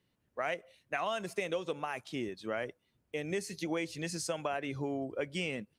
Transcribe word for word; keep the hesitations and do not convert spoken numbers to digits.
right? Now, I understand those are my kids, right? In this situation, this is somebody who, again,